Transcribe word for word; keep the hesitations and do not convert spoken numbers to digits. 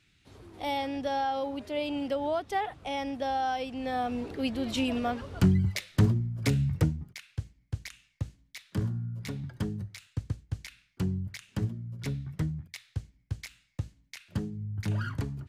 And uh, we train in the water and uh, in, um, we do gym.